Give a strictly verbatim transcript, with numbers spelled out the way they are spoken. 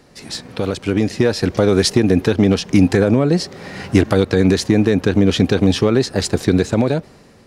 En todas las provincias el paro desciende en términos interanuales y el paro también desciende en términos intermensuales, a excepción de Zamora.